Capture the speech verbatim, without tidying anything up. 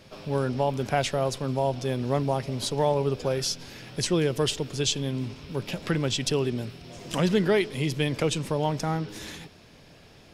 We're involved in pass routes, we're involved in run blocking, so we're all over the place. It's really a versatile position, and we're pretty much utility men. Oh, he's been great. He's been coaching for a long time.